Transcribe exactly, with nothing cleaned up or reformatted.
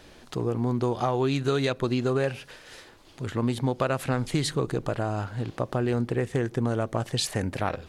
Todo el mundo ha oído y ha podido ver, pues lo mismo para Francisco que para el Papa León trece, el tema de la paz es central.